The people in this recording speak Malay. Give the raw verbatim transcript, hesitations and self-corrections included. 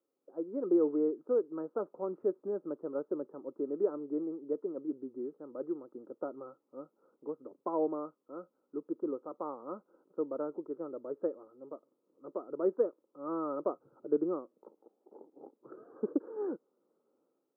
I gain a bit of weight. So my self-consciousness macam rasa macam, okay, maybe I'm gaining, getting a bit bigger. Kan baju makin ketat mah. Ha? Gos dah pau mah. Ha? Lu fikir lu siapa? Ha? So badan aku kira ada bicep lah. Nampak? Nampak? Ada bicep. Ha, nampak? Ada dengar.